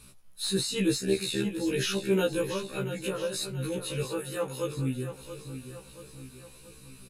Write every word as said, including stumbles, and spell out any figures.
Ceci le sélectionne pour les championnats d'Europe à Bucarest dont il revient bredouille.